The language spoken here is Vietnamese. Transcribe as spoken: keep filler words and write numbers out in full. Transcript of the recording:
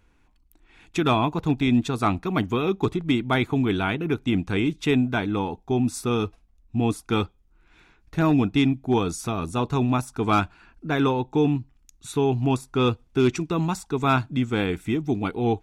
Trước đó có thông tin cho rằng các mảnh vỡ của thiết bị bay không người lái đã được tìm thấy trên đại lộ Komsomolsk. Theo nguồn tin của Sở Giao thông Moscow, đại lộ Komsomolsk từ trung tâm Moscow đi về phía vùng ngoại ô